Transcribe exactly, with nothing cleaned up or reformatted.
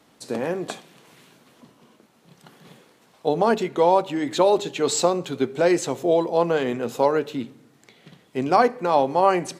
Stand. Almighty God, you exalted your Son to the place of all honor and authority. Enlighten our minds